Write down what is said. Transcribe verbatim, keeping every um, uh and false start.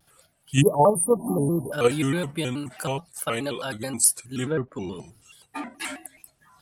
He also played a European Cup final against Liverpool.